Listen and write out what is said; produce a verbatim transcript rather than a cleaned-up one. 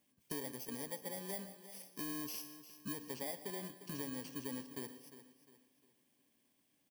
ténylegesen élvetelezzen, és jött az eltöröm tizennyolc tizenötkor.